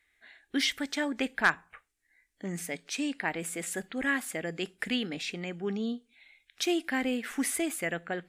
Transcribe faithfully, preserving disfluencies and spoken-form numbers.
Își făceau de cap, însă cei care se săturaseră de crime și nebunii, cei care fuseseră călcați